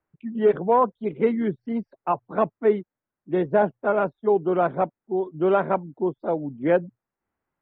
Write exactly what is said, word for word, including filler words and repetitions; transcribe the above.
particulièrement qui réussissent à frapper les installations de l'Aramco, de l'Aramco saoudienne